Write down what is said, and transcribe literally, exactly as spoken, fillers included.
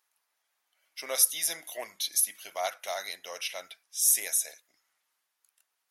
Schon aus diesem Grund ist die Privatklage in Deutschland sehr selten.